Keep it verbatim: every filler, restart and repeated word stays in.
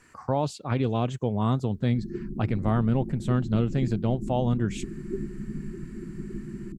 cross ideological lines on things like environmental concerns and other things that don't fall under